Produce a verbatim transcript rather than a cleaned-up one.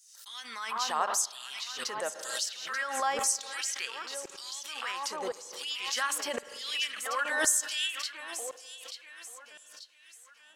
Online shop stage to the first real-life store stage, all the way to the we just hit a million orders stage.